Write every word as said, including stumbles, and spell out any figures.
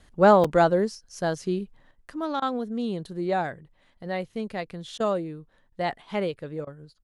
"Well, brothers," says he, "come along with me into the yard, and I think I can show you that headache of yours."